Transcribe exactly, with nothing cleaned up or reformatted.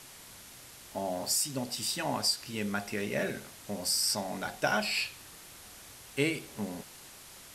en s'identifiant à ce qui est matériel, on s'en attache et on